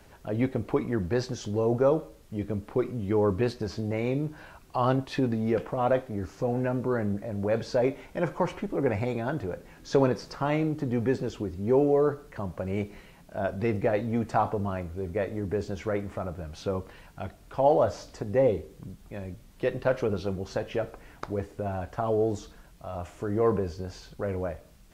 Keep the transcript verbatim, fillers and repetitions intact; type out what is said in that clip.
Uh, you can put your business logo, you can put your business name onto the uh, product, your phone number and, and website, and of course people are going to hang on to it. So when it's time to do business with your company, uh, they've got you top of mind. They've got your business right in front of them. So uh, call us today. Uh, get in touch with us and we'll set you up with uh, towels uh, for your business right away.